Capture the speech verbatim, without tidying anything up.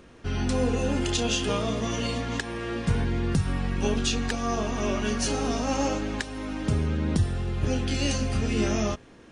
ճաշարի որ չկարեցա